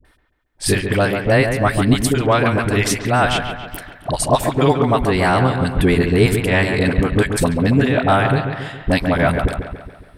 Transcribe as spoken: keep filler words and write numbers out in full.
Circulariteit mag je niet verwarren met recyclage. Als afgebroken materialen een tweede leven krijgen in een product van mindere aarde, denk maar aan de